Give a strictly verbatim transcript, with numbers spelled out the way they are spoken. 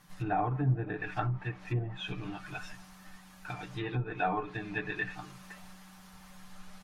La Orden del Elefante tiene solo una clase: Caballero de la Orden del Elefante.